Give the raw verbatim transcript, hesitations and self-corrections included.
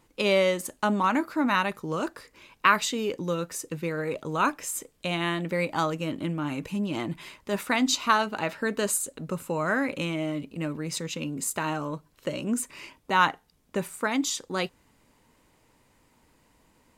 is a monochromatic look actually looks very luxe and very elegant in my opinion. The French have, I've heard this before in, you know, researching style things, that the French like